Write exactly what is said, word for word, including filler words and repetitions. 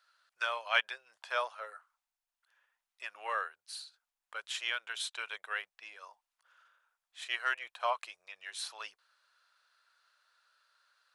No, I didn't tell her in words, but she understood a great deal. She heard you talking in your sleep.